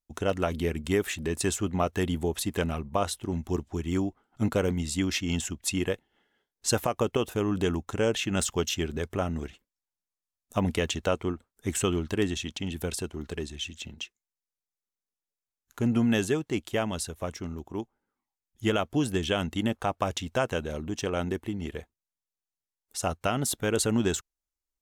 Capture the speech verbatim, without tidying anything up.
lucrat la gherghef și de țesut materii vopsite în albastru, în purpuriu, în cărămiziu și insubțire, să facă tot felul de lucrări și născociri de planuri. Am încheiat citatul, Exodul treizeci și cinci, versetul treizeci și cinci. Când Dumnezeu te cheamă să faci un lucru, El a pus deja în tine capacitatea de a-l duce la îndeplinire. Satan speră să nu descoperi